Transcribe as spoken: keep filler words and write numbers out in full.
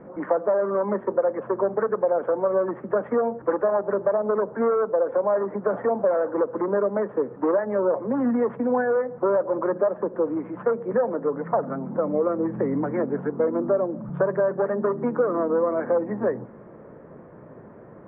Y faltaban unos meses para que se complete, para llamar la licitación, pero estamos preparando los pliegos para llamar a licitación para que los primeros meses del año dos mil diecinueve pueda concretarse estos dieciséis kilómetros que faltan. Estamos hablando de dieciséis, imagínate, se pavimentaron cerca de cuarenta y pico, no me van a dejar dieciséis.